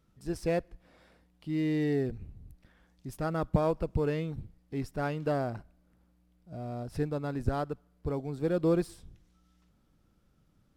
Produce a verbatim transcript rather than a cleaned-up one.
dezessete, que está na pauta, porém está ainda uh, sendo analisada por alguns vereadores.